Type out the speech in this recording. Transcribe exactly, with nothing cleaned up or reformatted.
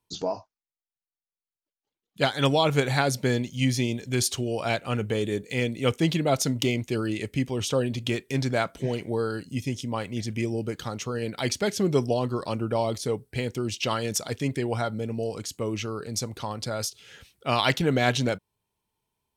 as well. Yeah, and a lot of it has been using this tool at Unabated, and you know, thinking about some game theory. If people are starting to get into that point where you think you might need to be a little bit contrarian, I expect some of the longer underdogs, so Panthers, Giants, I think they will have minimal exposure in some contest. Uh, I can imagine that